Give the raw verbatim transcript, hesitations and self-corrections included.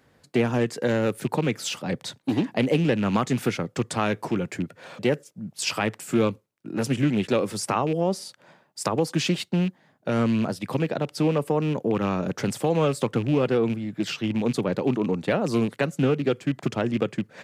der halt äh, für Comics schreibt. Mhm. Ein Engländer, Martin Fisher, total cooler Typ. Der schreibt für, lass mich lügen, ich glaube für Star Wars, Star Wars Geschichten, ähm, also die Comic-Adaption davon oder Transformers, Doctor Who hat er irgendwie geschrieben und so weiter und und und, ja. Also ein ganz nerdiger Typ, total lieber Typ.